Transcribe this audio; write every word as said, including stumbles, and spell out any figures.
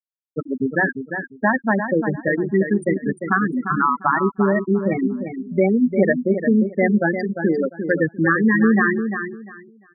Start by saving thirty-two percent of time on body care weekend. Then hit a fifteen cent button for this nine ninety-nine.